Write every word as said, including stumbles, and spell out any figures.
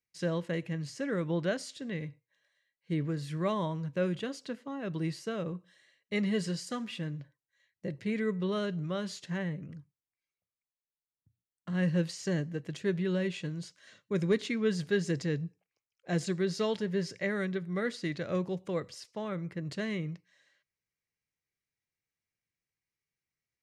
himself a considerable destiny. He was wrong, though justifiably so, in his assumption that Peter Blood must hang. I have said that the tribulations with which he was visited as a result of his errand of mercy to Oglethorpe's farm contained